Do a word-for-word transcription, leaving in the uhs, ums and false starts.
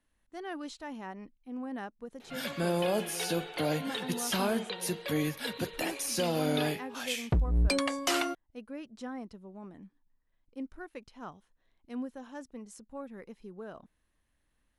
Then I wished I hadn't, and went up with a cheerful My world's so bright, it's hard to breathe, but that's alright. Aggravating poor folks, a great giant of a woman, in perfect health, and with a husband to support her if he will.